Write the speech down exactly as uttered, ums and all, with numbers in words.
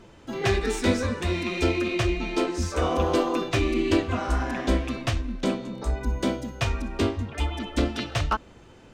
May the season be so divine.